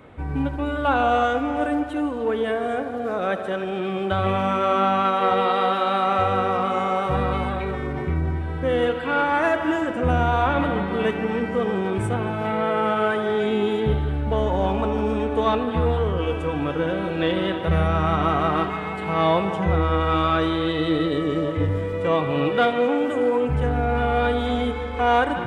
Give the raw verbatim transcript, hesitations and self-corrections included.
nước láng rinh chua ya chân đà về khai lư thà mình lịch tuần sai bỏ mình toàn vô chùm rơ nê tra chóm chai chọn đắng đuông chai